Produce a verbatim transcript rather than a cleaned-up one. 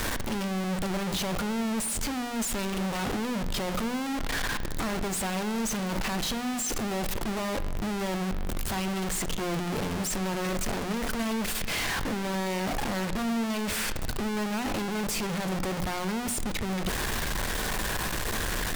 And the word juggle is to say in Latin, juggle our desires and our passions with what we are finding security in. So whether it's our work life or our home life, we are not able to have a good balance between